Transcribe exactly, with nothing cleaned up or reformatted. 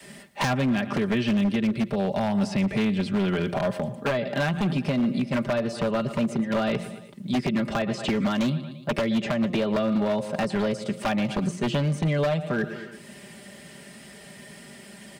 having that clear vision and getting people all on the same page is really, really powerful. Right, and I think you can you can apply this to a lot of things in your life. You can apply this to your money. Like, are you trying to be a lone wolf as it relates to financial decisions in your life, or